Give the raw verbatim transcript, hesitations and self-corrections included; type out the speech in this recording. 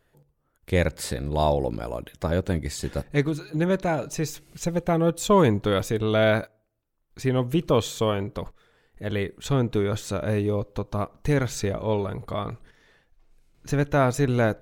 Kertsin laulumelodi, tai jotenkin sitä. Ei kun ne vetää, siis se vetää noita sointuja silleen, siinä on vitossointu, eli sointu, jossa ei ole tota terssiä ollenkaan. Se vetää silleen, että